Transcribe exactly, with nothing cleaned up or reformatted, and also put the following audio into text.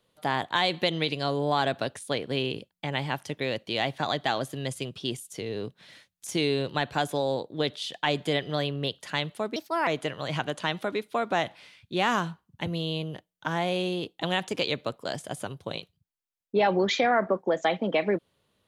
that. I've been reading a lot of books lately, and I have to agree with you. I felt like that was a missing piece to to my puzzle, which I didn't really make time for before. I didn't really have the time for before. But yeah, I mean, I, I'm going to have to get your book list at some point. Yeah, we'll share our book list. I think everybody